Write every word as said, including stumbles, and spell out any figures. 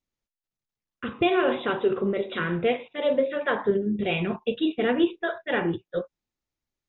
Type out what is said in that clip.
Appena lasciato il commerciante, sarebbe saltato in un treno e chi s'era visto s'era visto.